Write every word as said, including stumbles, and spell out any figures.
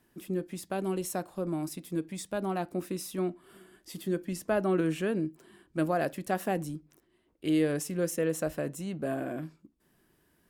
tu ne puisses pas dans les sacrements, si tu ne puisses pas dans la confession, si tu ne puisses pas dans le jeûne, ben voilà, tu t'affadis. Et euh, si le ciel s'affadit, ben,